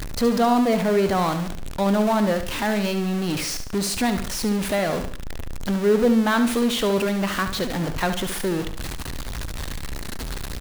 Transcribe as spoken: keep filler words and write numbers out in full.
Till dawn they hurried on, Onawandah carrying Eunice, whose strength soon failed, and Reuben manfully shouldering the hatchet and the pouch of food.